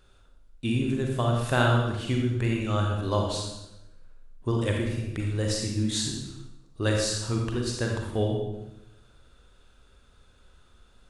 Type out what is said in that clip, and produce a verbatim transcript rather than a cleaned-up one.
Even if I found the human being I have lost, will everything be less elusive, less hopeless than before?